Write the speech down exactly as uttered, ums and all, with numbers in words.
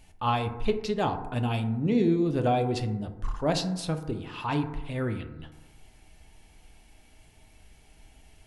I picked it up and I knew that I was in the presence of the Hyperion.